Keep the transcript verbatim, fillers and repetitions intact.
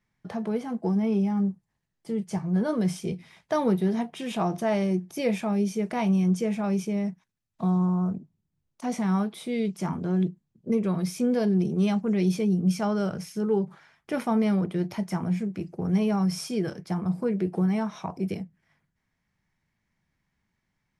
它不会像国内一样就是讲的那么细，但我觉得它至少在介绍一些概念，介绍一些嗯、呃他想要去讲的那种新的理念或者一些营销的思路，这方面我觉得他讲的是比国内要细的，讲的会比国内要好一点。